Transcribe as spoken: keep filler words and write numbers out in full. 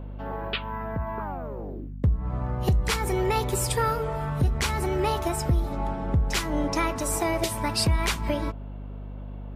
It doesn't make us strong, it doesn't make us weak. Tongue tied to service like Shari.